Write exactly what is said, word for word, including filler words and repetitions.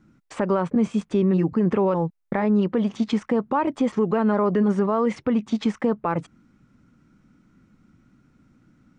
Согласно системе YouControl, ранее политическая партия «Слуга народа» называлась политическая партия